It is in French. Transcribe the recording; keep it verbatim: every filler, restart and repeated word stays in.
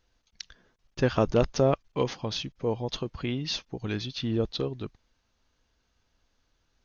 Teradata offre un support entreprise pour les utilisateurs de